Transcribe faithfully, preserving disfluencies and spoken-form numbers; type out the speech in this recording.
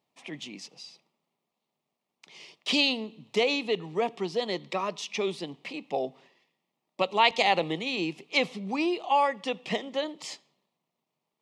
after Jesus. King David represented God's chosen people, but like Adam and Eve, if we are dependent